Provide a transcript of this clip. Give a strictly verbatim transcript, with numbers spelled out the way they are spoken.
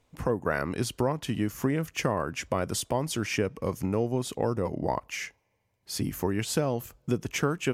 program is brought to you free of charge by the sponsorship of Novus Ordo Watch. See for yourself that the Church of